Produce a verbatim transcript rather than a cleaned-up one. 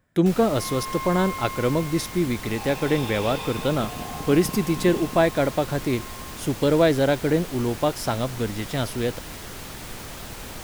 तुमकां अस्वस्थपणान आक्रमक दिसपी विक्रेत्याकडेन वेव्हार करतना, परिस्थितीचेर उपाय काडपाखातीर, सुपरवायझराकडेन उलोवपाक सांगप गरजेचें आसूं येता.